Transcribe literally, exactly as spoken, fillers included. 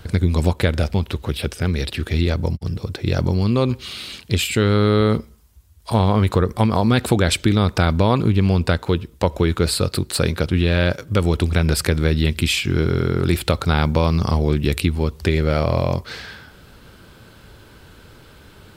Nekünk a Vakerdát mondtuk, hogy hát nem értjük, hiába mondod, hiába mondod. És ö, a, amikor a, a megfogás pillanatában ugye mondták, hogy pakoljuk össze a cuccainkat. Ugye be voltunk rendezkedve egy ilyen kis ö, liftaknában, ahol ugye ki volt téve a